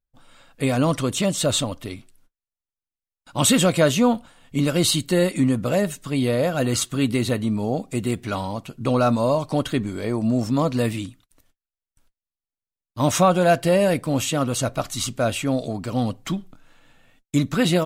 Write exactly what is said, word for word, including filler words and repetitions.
et à l'entretien de sa santé. En ces occasions, il récitait une brève prière à l'esprit des animaux et des plantes dont la mort contribuait au mouvement de la vie. Enfant de la terre et conscient de sa participation au grand tout, il préservait